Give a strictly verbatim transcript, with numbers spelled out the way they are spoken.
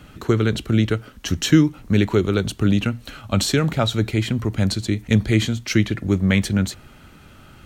equivalents per liter to two milliequivalents per liter on serum calcification propensity in patients treated with maintenance.